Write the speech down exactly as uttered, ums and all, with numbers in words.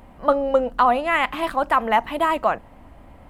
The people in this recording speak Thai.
มึงมึงเอาง่ายๆให้เขาจำแรปให้ได้ก่อน